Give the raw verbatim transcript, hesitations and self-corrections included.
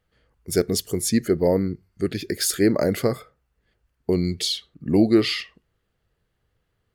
Und sie hatten das Prinzip, wir bauen wirklich extrem einfach und logisch